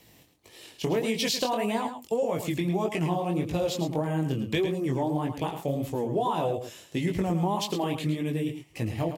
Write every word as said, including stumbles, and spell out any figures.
So whether you're just starting out or if you've been working hard on your personal brand and building your online platform for a while, the Youpreneur Mastermind community can help